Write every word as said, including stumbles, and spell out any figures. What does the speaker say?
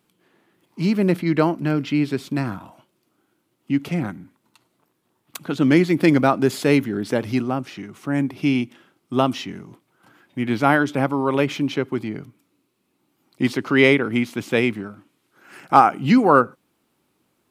Even if you don't know Jesus now, you can. Because the amazing thing about this Savior is that He loves you. Friend, He loves you. And He desires to have a relationship with you. He's the Creator. He's the Savior. Uh, you were